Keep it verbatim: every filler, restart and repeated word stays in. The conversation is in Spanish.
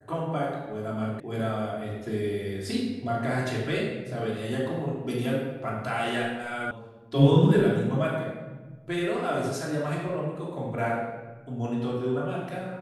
Compaq o era, mar- o era este, sí, marcas H P, o sea, venía ya como, venía pantalla, todo de la misma marca, pero a veces salía más económico comprar un monitor de una marca